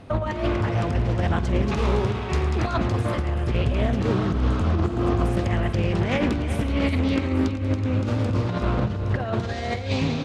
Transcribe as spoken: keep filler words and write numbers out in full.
I always when I tell you, one possibility in you, possibility maybe see you.